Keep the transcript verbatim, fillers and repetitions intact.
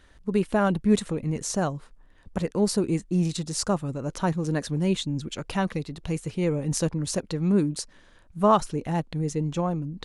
will be found beautiful in itself, but it also is easy to discover that the titles and explanations, which are calculated to place the hero in certain receptive moods, vastly add to his enjoyment.